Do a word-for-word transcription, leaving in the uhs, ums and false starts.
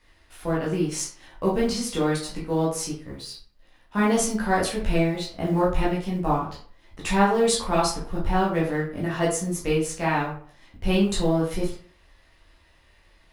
Fleur-de-Lis opened his doors to the gold-seekers. Harness and carts repaired and more pemmican bought, the travellers crossed the Qu'Appelle River in a Hudson's Bay scow, paying toll of fifty